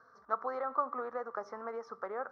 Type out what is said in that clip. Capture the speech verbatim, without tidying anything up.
No pudieron concluir la educación media superior